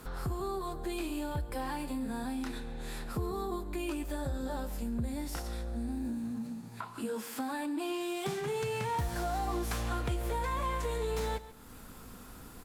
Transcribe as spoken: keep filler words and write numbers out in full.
Who will be your guiding line? Who will be the love you missed? Mm. You'll find me in the echoes. I'll be there in your